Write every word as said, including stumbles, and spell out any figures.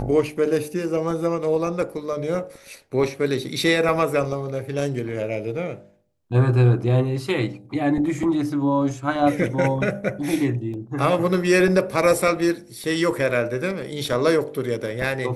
Boş beleş diye zaman zaman oğlan da kullanıyor. Boş beleş. İşe yaramaz anlamına falan geliyor herhalde, değil mi? Evet evet yani şey yani düşüncesi boş, hayatı boş öyle diyeyim. Ama bunun bir yerinde parasal bir şey yok herhalde, değil mi? İnşallah yoktur ya da. Yani